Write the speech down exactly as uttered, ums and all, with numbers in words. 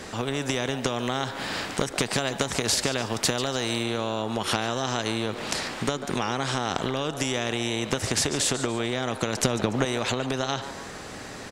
haweeney diyaarin doonaa dadka kale dadka iska leh hoteelada iyo maqaayadaha iyo dad macnaha loo diyaariyay dadka si u soo dhaweeyaan oo kale taa gabdho iyo wax la mid ah